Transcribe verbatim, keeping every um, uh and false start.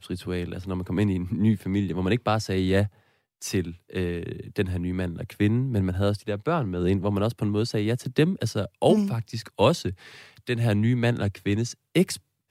ægteskabsritual, altså når man kom ind i en ny familie, hvor man ikke bare sagde ja til øh, den her nye mand eller kvinde, men man havde også de der børn med ind, hvor man også på en måde sagde ja til dem, altså, og mm. faktisk også den her nye mand eller kvindes eks